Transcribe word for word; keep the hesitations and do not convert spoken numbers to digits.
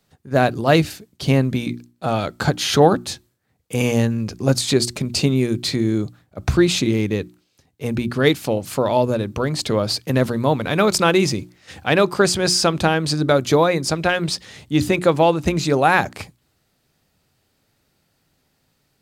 that life can be uh, cut short, and let's just continue to appreciate it and be grateful for all that it brings to us in every moment. I know it's not easy. I know Christmas sometimes is about joy, and sometimes you think of all the things you lack.